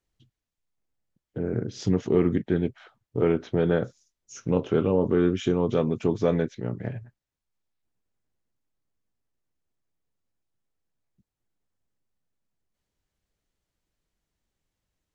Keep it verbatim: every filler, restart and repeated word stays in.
Ee, sınıf örgütlenip öğretmene şu not verir ama böyle bir şeyin olacağını da çok zannetmiyorum yani.